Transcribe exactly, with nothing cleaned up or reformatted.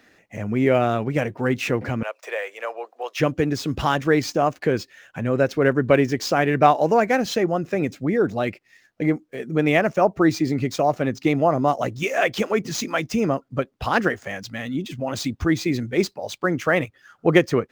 And we uh we got a great show coming up today. You know, we'll we'll jump into some Padres stuff because I know that's what everybody's excited about. Although I gotta say one thing, it's weird. Like, like when the N F L preseason kicks off and it's game one, I'm not like, yeah, I can't wait to see my team. But Padre fans, man, you just want to see preseason baseball, spring training. We'll get to it.